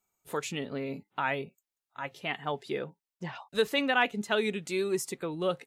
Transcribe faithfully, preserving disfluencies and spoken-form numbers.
Fortunately, I I can't help you. No. The thing that I can tell you to do is to go look